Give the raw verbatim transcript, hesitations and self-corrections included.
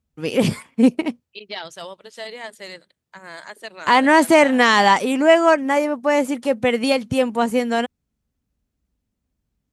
Mire. Y ya, o sea, vos preferirías hacer, ajá, hacer nada, A no hacer descansar. nada. Y luego nadie me puede decir que perdí el tiempo haciendo nada.